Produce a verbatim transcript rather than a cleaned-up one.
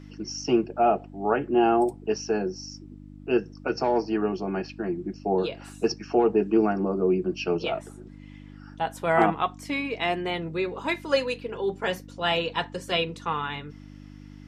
can sync up. Right now, it says it, it's all zeros on my screen. Before yes. It's before the Newline logo even shows yes. up. That's where uh, I'm up to, and then we hopefully we can all press play at the same time.